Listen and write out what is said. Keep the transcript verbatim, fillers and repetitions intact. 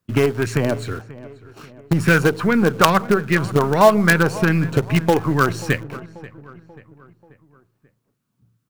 He gave this answer. He says, it's when the doctor gives the wrong medicine to people who are sick.